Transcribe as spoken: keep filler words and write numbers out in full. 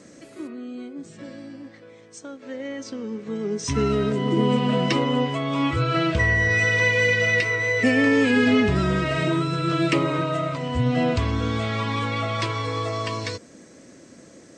Só vejo você em mim.